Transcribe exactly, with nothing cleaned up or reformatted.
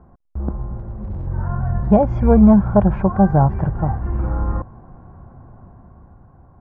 Я сегодня хорошо позавтракал.